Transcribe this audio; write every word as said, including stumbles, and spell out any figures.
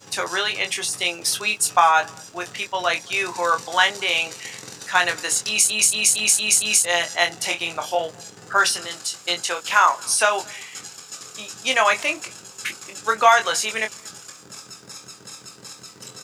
to a really interesting sweet spot with people like you who are blending kind of this east, east, east, east, east, east, and, and taking the whole person into, into account. So, you know, I think regardless, even if